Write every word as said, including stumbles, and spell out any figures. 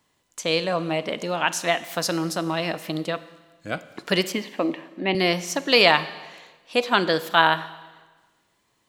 tale om, at det var ret svært for sådan nogen som mig at finde job ja. på det tidspunkt. Men øh, så blev jeg headhunted fra